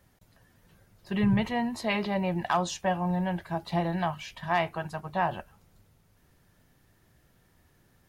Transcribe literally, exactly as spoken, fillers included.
Zu den Mitteln zählte neben Aussperrungen und Kartellen auch Streik und Sabotage.